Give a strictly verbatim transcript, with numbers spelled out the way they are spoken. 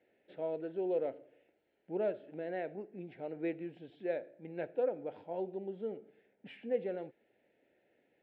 Sadəcə olaraq bura mənə bu imkanı verdiyiniz üçün sizə minnətdaram və xalqımızın üstünə gələn